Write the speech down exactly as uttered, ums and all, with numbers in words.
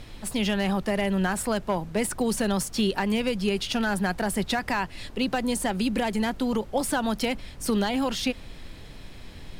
Zasneženého terénu naslepo, bez skúseností a nevedieť, čo nás na trase čaká, prípadne sa vybrať na túru o samote, sú najhoršie.